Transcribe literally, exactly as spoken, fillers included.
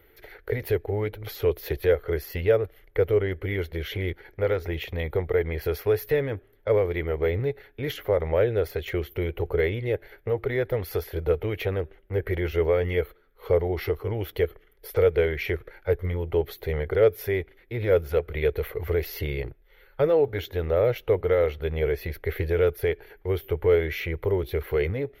Критикуют в соцсетях россиян, которые прежде шли на различные компромиссы с властями, а во время войны лишь формально сочувствуют Украине, но при этом сосредоточены на переживаниях хороших русских, страдающих от неудобств иммиграции или от запретов в России. Она убеждена, что граждане Российской Федерации, выступающие против войны,